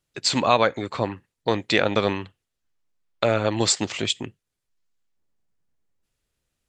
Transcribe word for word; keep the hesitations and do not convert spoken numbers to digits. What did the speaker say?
zum Arbeiten gekommen und die anderen äh, mussten flüchten.